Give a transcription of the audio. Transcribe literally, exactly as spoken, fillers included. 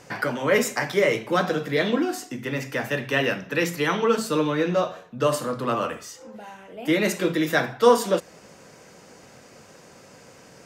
Como veis, aquí hay cuatro triángulos y tienes que hacer que hayan tres triángulos solo moviendo dos rotuladores. Vale. Tienes que utilizar todos los